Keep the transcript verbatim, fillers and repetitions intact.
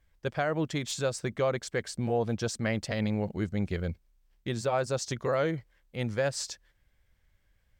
The parable teaches us that God expects more than just maintaining what we've been given. He desires us to grow, invest,